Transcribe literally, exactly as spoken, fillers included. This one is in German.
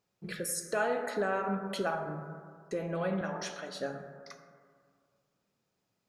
im kristallklaren Klang der neuen Lautsprecher.